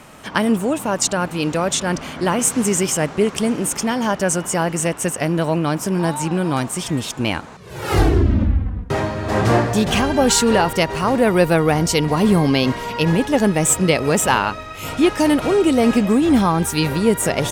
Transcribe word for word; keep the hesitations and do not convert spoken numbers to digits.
Einen Wohlfahrtsstaat wie in Deutschland leisten sie sich seit Bill Clintons knallharter Sozialgesetzesänderung neunzehnhundertsiebenundneunzig nicht mehr. Die Cowboy-Schule auf der Powder River Ranch in Wyoming, im mittleren Westen der U S A. Hier können ungelenke Greenhorns wie wir zur echten